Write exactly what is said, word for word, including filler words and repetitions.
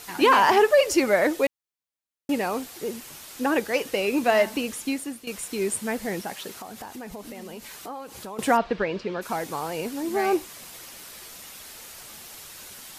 Oh, yeah, yeah, I had a brain tumor, which, you know, it's not a great thing, but yeah. the excuse is the excuse. My parents actually call it that, my whole family. Oh, don't drop the brain tumor card, Molly. I'm like, well, right.